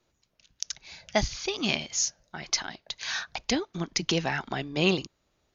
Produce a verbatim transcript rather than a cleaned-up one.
The thing is, I typed, I don't want to give out my mailing